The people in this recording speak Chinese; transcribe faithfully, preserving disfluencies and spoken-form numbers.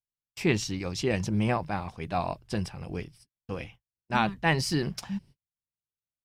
确实有些人是没有办法回到正常的位置，对。那但是